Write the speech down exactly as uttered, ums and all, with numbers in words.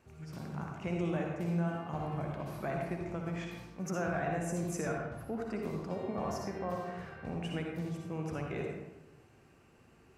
So eine Art Candlelight-Dinner, aber halt auf weinviertlerisch. Unsere Weine sind sehr fruchtig und trocken ausgebaut und schmecken nicht nur unseren Gästen.